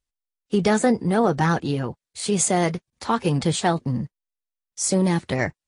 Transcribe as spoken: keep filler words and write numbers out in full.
"He doesn't know about you," she said, talking to Shelton. Soon after,